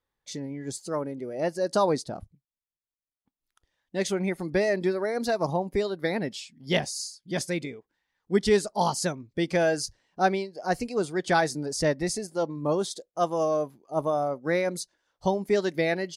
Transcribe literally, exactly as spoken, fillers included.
and you're just thrown into it. It's, it's always tough. Next one here from Ben. Do the Rams have a home field advantage? Yes. Yes, they do. Which is awesome because, I mean, I think it was Rich Eisen that said this is the most of a of a Rams home field advantage